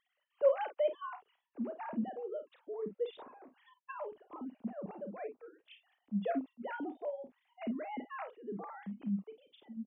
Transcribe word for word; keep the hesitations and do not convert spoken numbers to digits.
So as they hopped, without them looked towards the shadow, out on the snow by the white birch, jumped down the hole, and ran out to the barn into the kitchen.